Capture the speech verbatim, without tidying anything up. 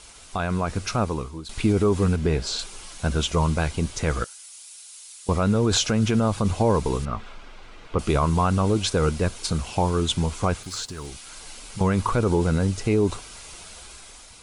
I am like a traveler who has peered over an abyss and has drawn back in terror. What I know is strange enough and horrible enough, but beyond my knowledge there are depths and horrors more frightful still, more incredible than any tale